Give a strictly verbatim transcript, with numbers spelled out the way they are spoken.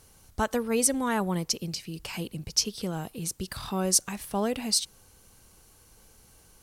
But the reason why I wanted to interview Kate in particular is because I followed her